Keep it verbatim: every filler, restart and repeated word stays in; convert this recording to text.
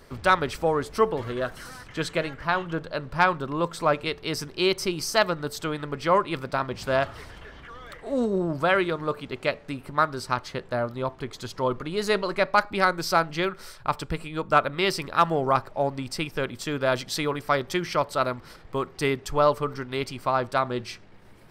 of damage for his trouble here. Just getting pounded and pounded. Looks like it is an A T seven that's doing the majority of the damage there. Ooh, very unlucky to get the commander's hatch hit there and the optics destroyed. But he is able to get back behind the sand dune after picking up that amazing ammo rack on the T thirty-two there. As you can see, only fired two shots at him, but did twelve eighty-five damage.